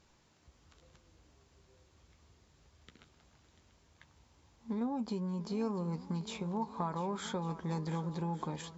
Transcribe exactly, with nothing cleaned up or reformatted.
люди не делают ничего хорошего для друг друга